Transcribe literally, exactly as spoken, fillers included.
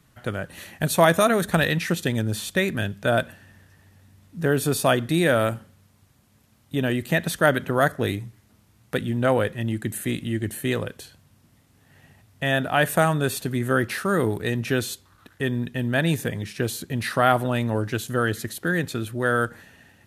of it. And so I thought it was kind of interesting in this statement that there's this idea, you know, you can't describe it directly, but you know it and you could feel, you could feel it. And I found this to be very true in just in, in many things, just in traveling or just various experiences where